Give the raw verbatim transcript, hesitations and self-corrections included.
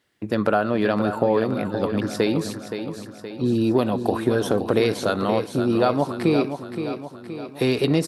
temprano, yo era muy joven, en el dos mil seis, y bueno, cogió de sorpresa, ¿no? Y digamos que eh, en ese